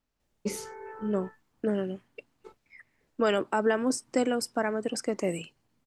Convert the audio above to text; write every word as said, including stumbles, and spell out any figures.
No, no, no, no. Bueno, hablamos de los parámetros que te di.